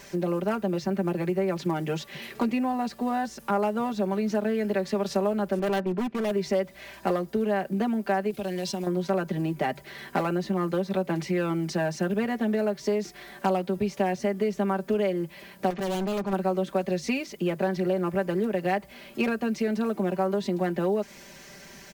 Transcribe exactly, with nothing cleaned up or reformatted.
de l'Ordal, també Santa Margarida i els Monjos. Continuen les cues a l'A dos, a Molins de Rei en direcció a Barcelona, també la divuit i la disset a l'altura de Montcadi per enllaçar amb el nus de la Trinitat. A la Nacional dos, retencions a Cervera, també a l'accés a l'autopista A set des de Martorell. D'altra banda, a la comarcal dos quatre sis hi ha trànsit lent al Prat de Llobregat i retencions a la comarcal dos cinquanta-u